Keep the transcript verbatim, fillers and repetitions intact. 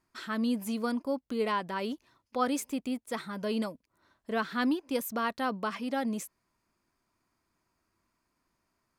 हामी जीवनको पीडादायी परिस्थिति चाहँदैनौँ र हामी त्यसबाट बाहिर निस्